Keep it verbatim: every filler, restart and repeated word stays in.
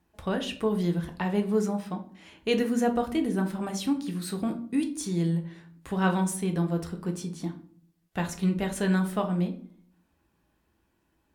proche pour vivre avec vos enfants et de vous apporter des informations qui vous seront utiles pour avancer dans votre quotidien. Parce qu'une personne informée